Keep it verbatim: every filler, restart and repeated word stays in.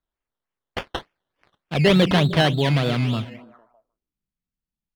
Ademeka nke abụọ mara mma.